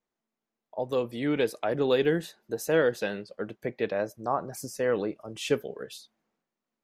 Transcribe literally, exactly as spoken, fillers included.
Although viewed as idolaters, the Saracens are depicted as not necessarily unchivalrous.